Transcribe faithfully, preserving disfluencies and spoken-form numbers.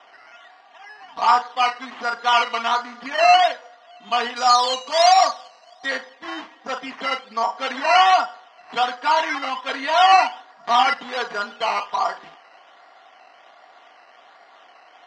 भाजपा की सरकार बना दीजिए, महिलाओं को तैतीस प्रतिशत नौकरियां, सरकारी नौकरियां भारतीय जनता पार्टी